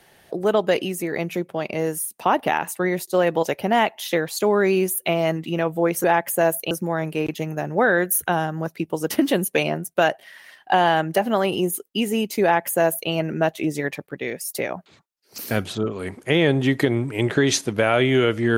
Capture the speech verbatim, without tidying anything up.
A little bit easier entry point is podcast, where you're still able to connect, share stories, and, you know, voice access is more engaging than words um, with people's attention spans, but um, definitely easy, easy to access and much easier to produce too. Absolutely. And you can increase the value of your